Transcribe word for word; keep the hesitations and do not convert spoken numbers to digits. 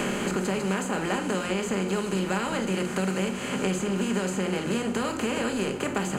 escucháis más hablando, es John Bilbao, el director de eh, Silbidos en el Viento, que, oye, ¿qué pasa?